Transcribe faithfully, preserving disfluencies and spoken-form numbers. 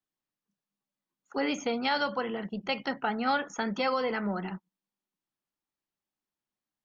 Fue diseñado por el arquitecto español Santiago de la Mora.